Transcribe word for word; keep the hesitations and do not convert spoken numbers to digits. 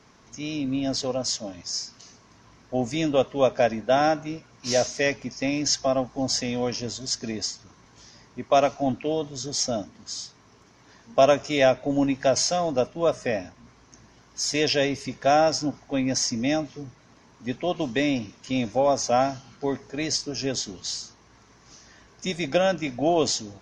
em minhas orações, ouvindo a tua caridade e a fé que tens para com o Senhor Jesus Cristo e para com todos os santos, para que a comunicação da tua fé seja eficaz no conhecimento de todo o bem que em vós há por Cristo Jesus. Tive grande gozo